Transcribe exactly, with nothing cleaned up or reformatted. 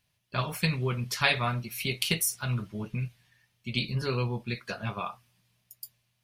Daraufhin wurden Taiwan die vier Kits angeboten, die die Inselrepublik dann erwarb.